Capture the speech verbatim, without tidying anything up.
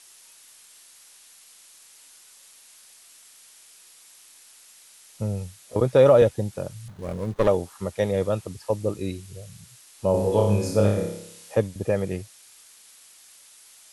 إمم. طب أنت إيه رأيك أنت؟ يعني أنت لو في مكاني هيبقى أنت بتفضّل إيه؟ يعني الموضوع بالنسبة لك تحب تعمل إيه؟